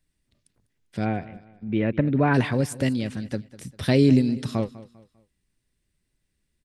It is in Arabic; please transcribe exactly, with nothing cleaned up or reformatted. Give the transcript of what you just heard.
فبيعتمدوا بقى على حواس تانية، فانت بتتخيل ان انت خلاص